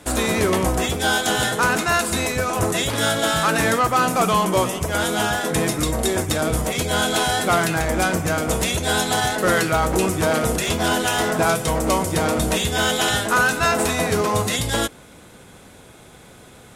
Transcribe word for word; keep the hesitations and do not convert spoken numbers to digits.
See you, and I see you, and I never bang a dumbo. Me blue face girl, Carn Island girl, Pearl Lagoon girl, that downtown girl, and I see you.